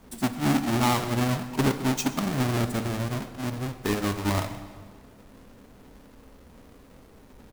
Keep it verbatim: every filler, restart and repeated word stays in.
Si laurea come principale annallatore dell'impero romano.